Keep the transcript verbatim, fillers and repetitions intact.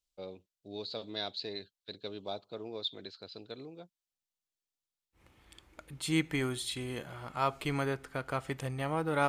अ, वो सब मैं आपसे फिर कभी बात करूंगा, उसमें डिस्कशन कर लूंगा। जी पीयूष जी, आपकी मदद का काफ़ी धन्यवाद। और